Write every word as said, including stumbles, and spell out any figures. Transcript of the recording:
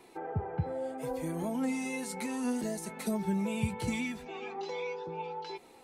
If you're only as good as the company keep,